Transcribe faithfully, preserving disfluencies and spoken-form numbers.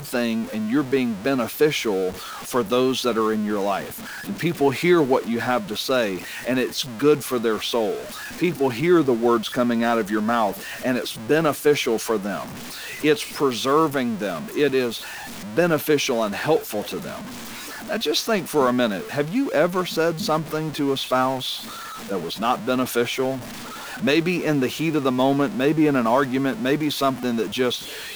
thing and you're being beneficial for those that are in your life. And people hear what you have to say and it's good for their soul. People hear the words coming out of your mouth and it's beneficial for them. It's preserving them. It is beneficial and helpful to them. Now just think for a minute. Have you ever said something to a spouse that was not beneficial? Maybe in the heat of the moment, maybe in an argument, maybe something that just